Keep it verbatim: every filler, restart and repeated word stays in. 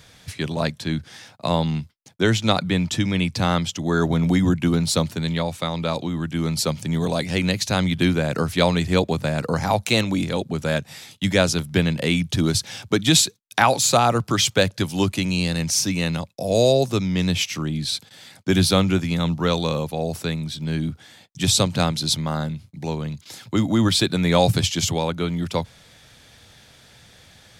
if you'd like to. Um, there's not been too many times to where when we were doing something and y'all found out we were doing something, you were like, hey, next time you do that, or if y'all need help with that, or how can we help with that? You guys have been an aid to us. But just outsider perspective, looking in and seeing all the ministries that is under the umbrella of All Things New, just sometimes is mind-blowing. We we were sitting in the office just a while ago, and you were talking